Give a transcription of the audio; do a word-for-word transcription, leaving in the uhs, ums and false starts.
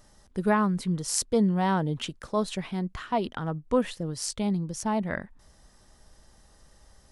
The ground seemed to spin round, and she closed her hand tight on a bush that was standing beside her.